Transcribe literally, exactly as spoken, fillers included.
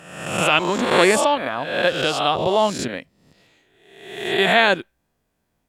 Because I'm going to play a song now that does not belong to me. It had